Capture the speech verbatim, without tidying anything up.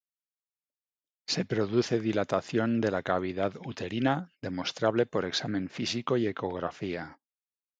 Se produce dilatación de la cavidad uterina, demostrable por examen físico y ecografía.